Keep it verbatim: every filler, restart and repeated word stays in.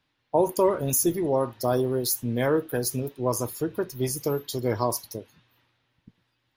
Author and Civil War diarist Mary Chesnut was a frequent visitor to the hospital.